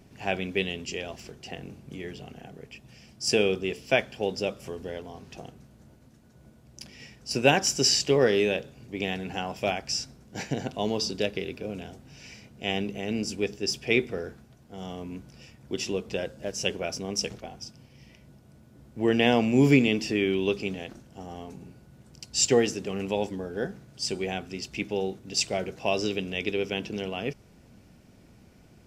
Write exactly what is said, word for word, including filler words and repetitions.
having been in jail for ten years on average. So the effect holds up for a very long time. So that's the story that began in Halifax almost a decade ago now, and ends with this paper um, which looked at, at psychopaths and non-psychopaths. We're now moving into looking at um, stories that don't involve murder. So we have these people described a positive and negative event in their life.